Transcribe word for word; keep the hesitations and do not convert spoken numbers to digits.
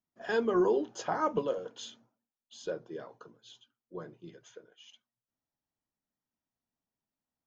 "Emerald tablet," said the alchemist, when he had finished.